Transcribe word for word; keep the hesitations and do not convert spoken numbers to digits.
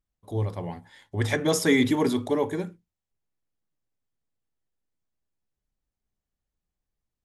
كوره طبعا. وبتحب اصلا يوتيوبرز الكوره وكده؟